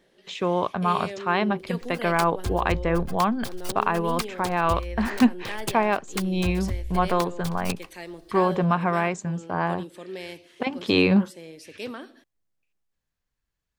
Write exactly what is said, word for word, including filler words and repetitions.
short amount of time I can figure out what I don't want, but I will try out try out some new models and like broaden my horizons there. Thank you.